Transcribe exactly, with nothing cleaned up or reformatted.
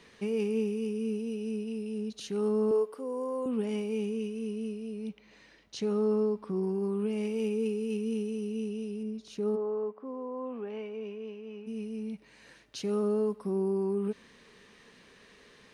Chokure, chokure, chokure, chokure.